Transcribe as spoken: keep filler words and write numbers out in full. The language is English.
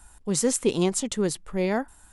Was this the answer to his prayer?